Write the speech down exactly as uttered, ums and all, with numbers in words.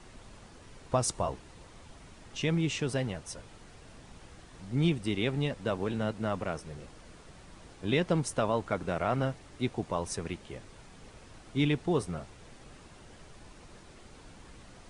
Поспал. Чем еще заняться? Дни в деревне довольно однообразными. Летом вставал когда рано и купался в реке. Или поздно.